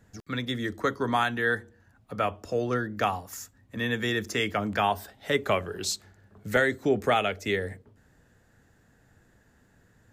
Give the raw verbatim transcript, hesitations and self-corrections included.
I'm going to give you a quick reminder about Polar Golf, an innovative take on golf head covers. Very cool product here.